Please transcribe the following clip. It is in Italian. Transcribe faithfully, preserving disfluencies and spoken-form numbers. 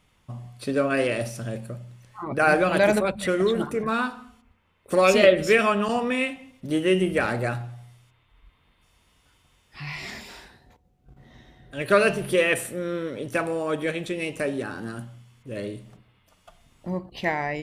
ci dovrei essere, ecco. Ah, ok. Dai, allora ti Allora dopo faccio faccio un'altra. l'ultima. Qual è Sì, il sì. vero nome di Lady Gaga? Ricordati che è, mm, diciamo, di origine italiana, lei. Ok.